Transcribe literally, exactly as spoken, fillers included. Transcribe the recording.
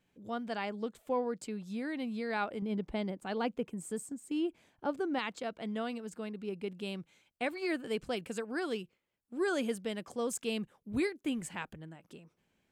one that I looked forward to year in and year out in Independence. I like the consistency of the matchup and knowing it was going to be a good game every year that they played, because it really, really has been a close game. Weird things happen in that game.